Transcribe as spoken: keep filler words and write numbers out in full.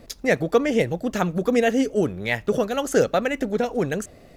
เนี่ยกูก็ไม่เห็นเพราะกูทำกูก็มีหน้าที่อุ่นไงทุกคนก็ต้องเสิร์ฟป่ะไม่ได้ถึงกูทั้งอุ่นทั้ง